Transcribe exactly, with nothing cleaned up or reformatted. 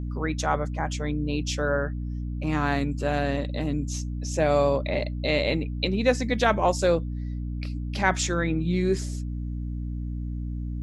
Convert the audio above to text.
great job of capturing nature. And, uh, and so, and, and he does a good job also c- capturing youth